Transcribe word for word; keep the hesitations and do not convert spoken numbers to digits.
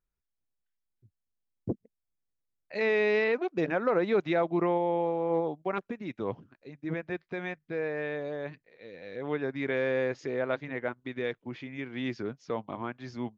E va bene, allora io ti auguro buon appetito, indipendentemente, eh, voglio dire, se alla fine cambi idea e cucini il riso, insomma, mangi subito.